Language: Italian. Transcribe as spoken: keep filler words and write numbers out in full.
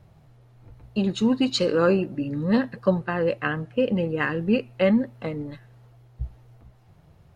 Il giudice Roy Bean compare anche negli albi N n.